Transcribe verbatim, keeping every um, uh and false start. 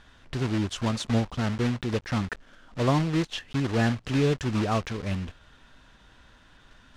to the wheels, once more clambering to the trunk, along which he ran clear to the outer end.